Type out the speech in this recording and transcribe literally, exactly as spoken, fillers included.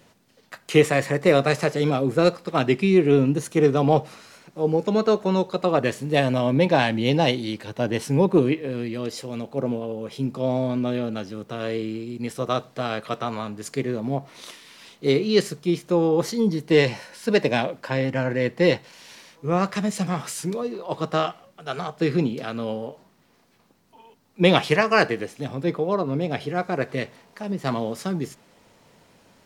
掲載されて、私たちは今うざくことができるんですけれども、もともとこの方がですね、あの目が見えない方ですごく幼少の頃も貧困のような状態に育った方なんですけれども、イエス・キリストを信じて全てが変えられて、うわ神様すごいお方だなというふうにあの目が開かれてですね、本当に心の目が開かれて神様を賛美する